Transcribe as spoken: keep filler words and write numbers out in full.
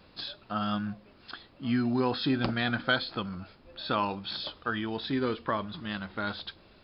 um, you will see them manifest themselves, or you will see those problems manifest